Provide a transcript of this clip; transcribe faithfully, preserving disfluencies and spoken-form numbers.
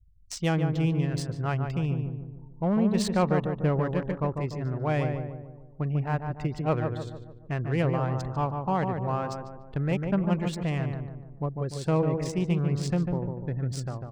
This young genius of nineteen only discovered there were difficulties in the way when he had to teach others, and realized how hard it was to make them understand what was so exceedingly simple to himself.